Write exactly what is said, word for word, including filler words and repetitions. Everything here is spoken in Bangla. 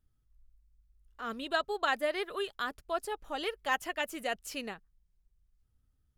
আমি বাপু বাজারের ওই আধপচা ফলের কাছাকাছি যাচ্ছি না।